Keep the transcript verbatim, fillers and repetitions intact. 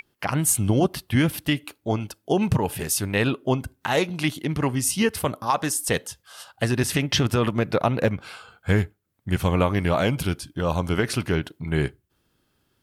ganz notdürftig und unprofessionell und eigentlich improvisiert von A bis Z. Also das fängt schon damit an, ähm, hey, wir fangen lange in Ihr Eintritt. Ja, haben wir Wechselgeld? Nee.